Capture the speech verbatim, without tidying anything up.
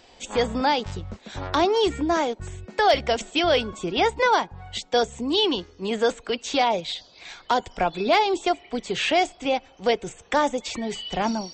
Всезнайки. Они знают столько всего интересного, что с ними не заскучаешь. Отправляемся в путешествие в эту сказочную страну.